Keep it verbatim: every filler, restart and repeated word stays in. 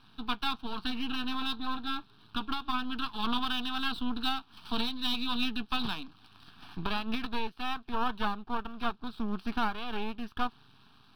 दुपट्टा four sided रहने वाला pure का, कपड़ा पाँच मीटर ऑल ओवर रहने वाला सूट का और रेंज रहेगी only triple nine. Branded base है, प्योर जाम कॉटन के आपको सूट सिखा रहे हैं। रेट इसका